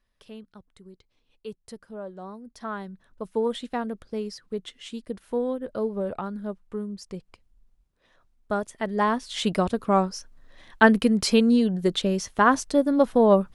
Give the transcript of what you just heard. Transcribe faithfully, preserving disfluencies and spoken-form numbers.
came up to it. It took her a long time before she found a place which she could ford over on her broomstick. But at last she got across, and continued the chase faster than before,